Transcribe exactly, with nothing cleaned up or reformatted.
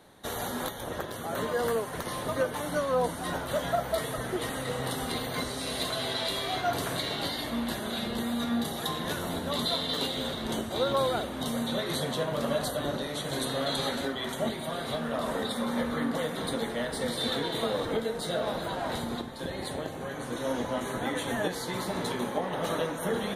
Dígamelo, dígamelo. Ladies and gentlemen, the Men's Foundation is proud to contribute twenty-five hundred dollars for every win to the Cancer Institute for Women's Health. Today's win brings the total contribution this season to one hundred thirty.